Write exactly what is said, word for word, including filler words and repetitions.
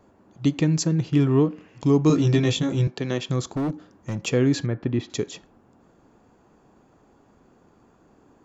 Dickenson Hill Road, Global Indian International School and Charis Methodist Church.